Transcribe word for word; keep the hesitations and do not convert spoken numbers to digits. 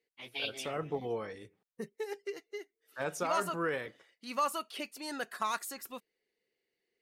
That's our boy. That's you've our also, brick. You've also kicked me in the coccyx before.